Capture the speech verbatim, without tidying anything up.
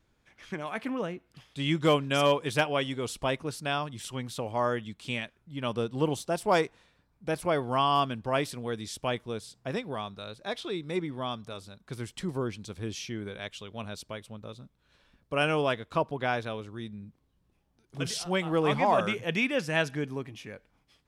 You know, I can relate. Do you go no? Is that why you go spikeless now? You swing so hard you can't. You know the little. That's why. That's why Rahm and Bryson wear these spikeless. I think Rahm does. Actually, maybe Rahm doesn't because there's two versions of his shoe that actually one has spikes, one doesn't. But I know like a couple guys I was reading who Ad- swing really I'll hard. Adidas has good looking shit.